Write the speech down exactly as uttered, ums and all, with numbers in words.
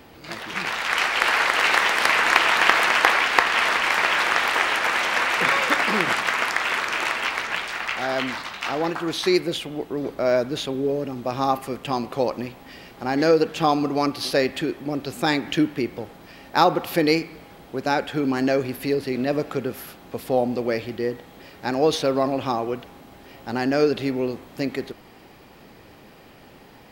Thank you. um, I wanted to receive this, uh, this award on behalf of Tom Courtenay, and I know that Tom would want to, say two, want to thank two people. Albert Finney, without whom I know he feels he never could have performed the way he did, and also Ronald Harwood, and I know that he will think it